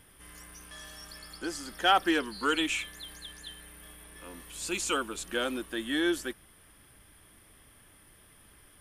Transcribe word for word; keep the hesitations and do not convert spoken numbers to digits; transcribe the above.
This is a copy of a British um, sea service gun that they use. They